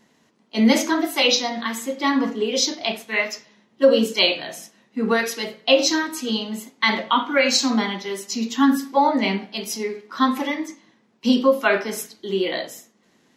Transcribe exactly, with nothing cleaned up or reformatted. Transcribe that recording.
In this conversation, I sit down with leadership expert Louise Davis, who works with H R teams and operational managers to transform them into confident, people-focused leaders.